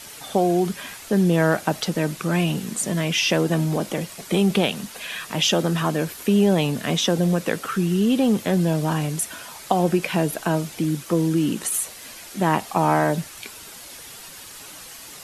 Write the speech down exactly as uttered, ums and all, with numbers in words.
hold the mirror up to their brains and I show them what they're thinking. I show them how they're feeling. I show them what they're creating in their lives, all because of the beliefs that are